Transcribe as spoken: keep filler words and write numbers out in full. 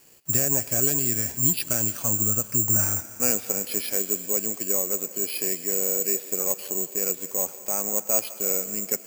De ennek ellenére nincs pánik hangulat a klubnál. Nagyon szerencsés helyzetben vagyunk, ugye a vezetőség részéről abszolút érezzük a támogatást. Minket